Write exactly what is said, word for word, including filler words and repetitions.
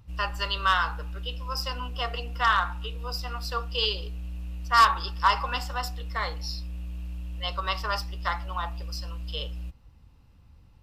tá desanimada? Por que que você não quer brincar? Por que que você não sei o quê? Sabe? E aí como é que você vai explicar isso? Né? Como é que você vai explicar que não é porque você não quer?